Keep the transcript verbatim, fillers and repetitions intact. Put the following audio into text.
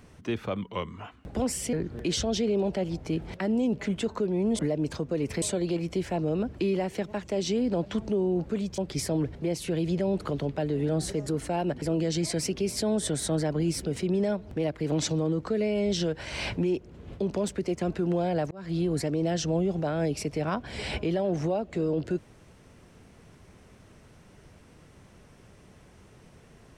Des femmes-hommes. Penser et changer les mentalités, amener une culture commune. La métropole est très sur l'égalité femmes-hommes et la faire partager dans toutes nos politiques qui semblent bien sûr évidentes quand on parle de violences faites aux femmes, les engager sur ces questions, sur le sans-abrisme féminin, mais la prévention dans nos collèges, mais on pense peut-être un peu moins à la voirie, aux aménagements urbains, et cetera. Et là, on voit qu'on peut